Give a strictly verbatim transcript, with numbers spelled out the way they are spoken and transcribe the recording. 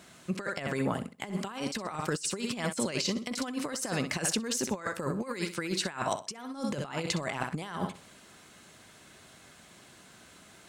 for everyone, and Viator offers free cancellation and twenty-four seven customer support for worry-free travel. Download the Viator app now